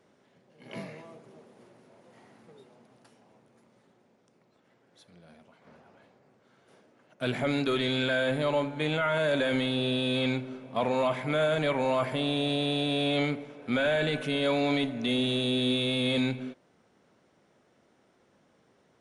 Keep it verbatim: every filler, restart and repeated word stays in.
بسم الله الرحمن الرحيم. الحمد لله رب العالمين الرحمن الرحيم مالك يوم الدين.